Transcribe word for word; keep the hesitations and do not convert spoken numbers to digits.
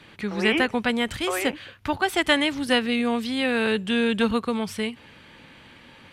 que vous oui. êtes accompagnatrice. Oui. Pourquoi cette année vous avez eu envie euh, de, de recommencer ?